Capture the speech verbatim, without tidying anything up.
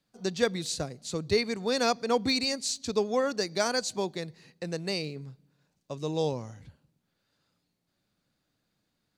the Jebusite. So David went up in obedience to the word that God had spoken in the name of the Lord.